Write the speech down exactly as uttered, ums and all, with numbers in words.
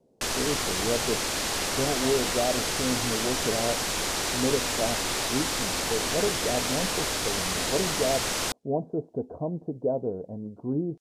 Seriously, we have to, don't worry, God is saying He'll work it out middle class weakness. But what does God want us to learn? What does God want us to come together and grieve